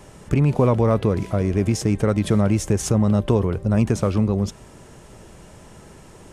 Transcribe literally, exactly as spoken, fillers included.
Primii colaboratori ai revistei tradiționaliste Sămănătorul, înainte să ajungă un